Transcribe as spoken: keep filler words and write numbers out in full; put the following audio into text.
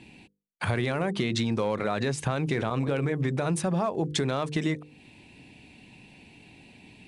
हरियाणा के जींद और राजस्थान के रामगढ़ में विधानसभा उपचुनाव के लिए